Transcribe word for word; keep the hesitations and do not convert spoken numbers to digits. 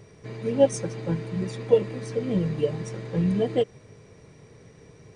Diversas partes de su cuerpo serían enviadas a Inglaterra.